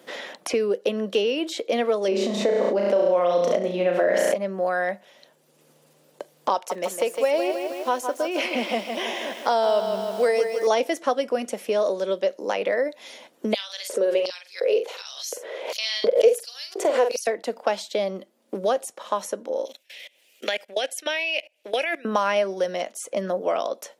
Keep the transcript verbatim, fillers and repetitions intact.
to engage in a relationship with the world and the universe in a more optimistic, optimistic way, way, possibly, um, where life is probably going to feel a little bit lighter now that it's moving out of your eighth house. And it's going to have you start to question what's possible. Like, what's my, what are my limits in the world?